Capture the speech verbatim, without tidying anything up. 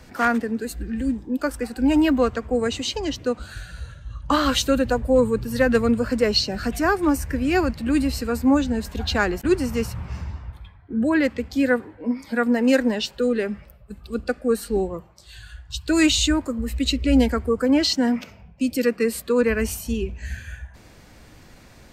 канты. Ну, то есть, люди, ну, как сказать, вот у меня не было такого ощущения, что а, что-то такое вот из ряда вон выходящее. Хотя в Москве вот люди всевозможные встречались. Люди здесь более такие рав... равномерные, что ли. Вот, вот такое слово. Что еще, как бы, впечатление какое? Конечно, Питер — это история России.